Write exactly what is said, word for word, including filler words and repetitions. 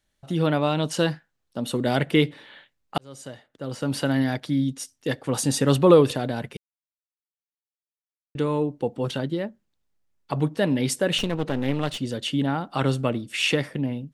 na Vánoce, tam jsou dárky. A zase ptal jsem se na nějaký, jak vlastně si rozbalujou třeba dárky. Jdou po pořadě a buď ten nejstarší nebo ten nejmladší začíná a rozbalí všechny